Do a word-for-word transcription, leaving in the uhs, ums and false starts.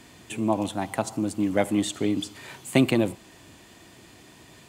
Models with our customers, new revenue streams, thinking of